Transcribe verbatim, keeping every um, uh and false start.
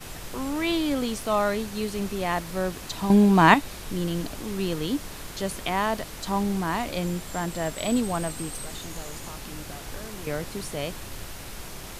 really sorry using the adverb 정말, meaning really. Just add 정말 in front of any one of the expressions I was talking about earlier to say